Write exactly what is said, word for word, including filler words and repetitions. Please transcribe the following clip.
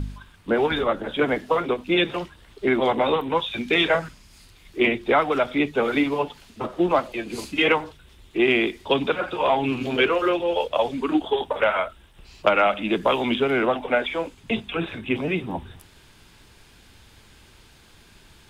me voy de vacaciones cuando quiero, el gobernador no se entera, este, hago la fiesta de olivos, vacuno a quien yo quiero, eh, contrato a un numerólogo, a un brujo para, para y le pago millones del Banco Nación. Esto es el kirchnerismo.